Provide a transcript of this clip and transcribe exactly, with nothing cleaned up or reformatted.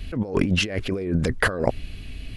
ejaculated the colonel.